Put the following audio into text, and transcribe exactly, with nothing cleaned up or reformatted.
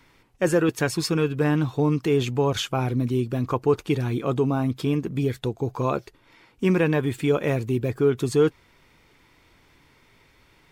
ezerötszázhuszonötben Hont és Bars vármegyékben kapott királyi adományként birtokokat. Imre nevű fia Erdélybe költözött,